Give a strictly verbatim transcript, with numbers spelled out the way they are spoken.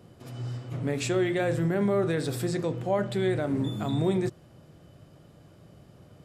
Make sure you guys remember there's a physical part to it. I'm, I'm moving this